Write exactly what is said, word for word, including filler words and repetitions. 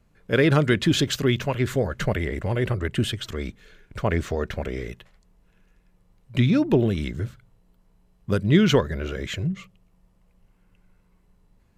at eight hundred, two six three, two four two eight, one eight hundred, two six three, two four two eight. Do you believe that news organizations